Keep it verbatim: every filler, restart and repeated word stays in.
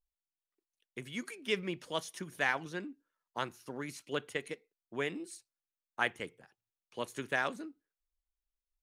If you could give me plus two thousand on three split ticket wins, I'd take that. Plus two thousand?